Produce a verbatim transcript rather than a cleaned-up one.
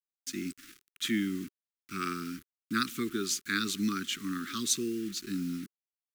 to uh, not focus as much on our households and